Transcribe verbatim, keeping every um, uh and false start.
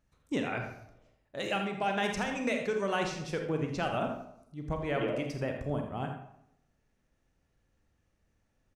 you know, I mean, by maintaining that good relationship with each other, you're probably able yeah. to get to that point, right?